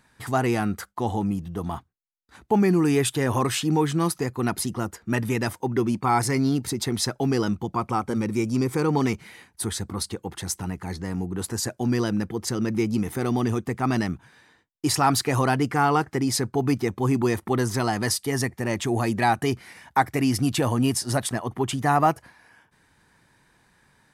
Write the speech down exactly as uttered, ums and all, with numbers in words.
variant, koho mít doma. Pominuli ještě horší možnost, jako například medvěda v období páření, přičemž se omylem popatláte medvědími feromony, což se prostě občas stane každému. Kdo jste se omylem nepotřel medvědími feromony, hoďte kamenem. Islámského radikála, který se po bytě pohybuje v podezřelé vestě, ze které čouhají dráty a který z ničeho nic začne odpočítávat.